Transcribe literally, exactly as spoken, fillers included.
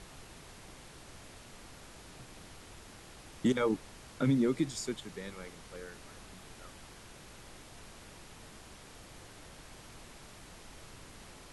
Yeah, I mean, Jokic is such a bandwagon player in my opinion, though.